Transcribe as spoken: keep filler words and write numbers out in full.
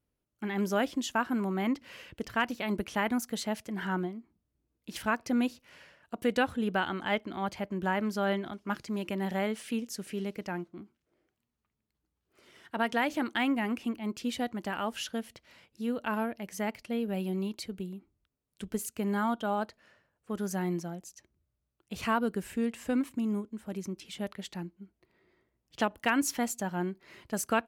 In einem solchen schwachen Moment betrat ich ein Bekleidungsgeschäft in Hameln. Ich fragte mich, ob wir doch lieber am alten Ort hätten bleiben sollen und machte mir generell viel zu viele Gedanken. Aber gleich am Eingang hing ein T-Shirt mit der Aufschrift You are exactly where you need to be. Du bist genau dort, wo du sein sollst. Ich habe gefühlt fünf Minuten vor diesem T-Shirt gestanden. Ich glaube ganz fest daran, dass Gott